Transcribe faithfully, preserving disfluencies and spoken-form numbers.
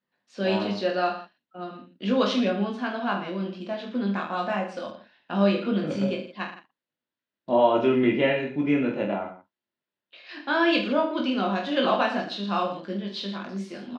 所以就觉得，嗯，如果是员工餐的话没问题，但是不能打包带走，然后也不能自己点菜。哦，就是每天是固定的菜单儿。啊，也不是说固定的话，就是老板想吃啥，我们跟着吃啥就行了。